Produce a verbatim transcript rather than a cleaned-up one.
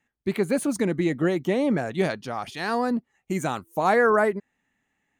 because this was going to be a great game, Ed. You had Josh Allen. He's on fire right now.